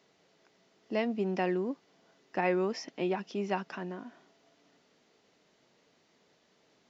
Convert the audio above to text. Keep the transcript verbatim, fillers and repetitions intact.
Lamb Vindaloo Gyros and Yakizakana